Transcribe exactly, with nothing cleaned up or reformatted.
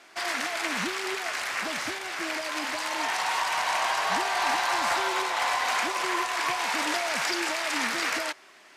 Glover Junior, the champion, everybody. Go ahead and see it. We'll be right back with more Steve Harvey's Big Time.